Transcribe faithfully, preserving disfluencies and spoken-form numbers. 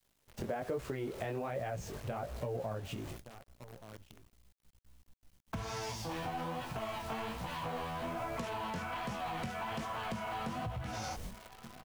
tobacco free N Y S dot org.